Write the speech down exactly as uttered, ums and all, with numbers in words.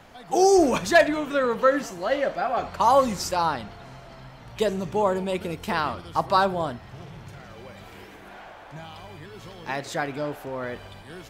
Ooh, I tried to go for the reverse layup. How about Cauley-Stein getting the board and making it count? Up by one. I had to try to go for it.